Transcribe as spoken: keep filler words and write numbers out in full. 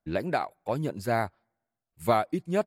lãnh đạo có nhận ra và ít nhất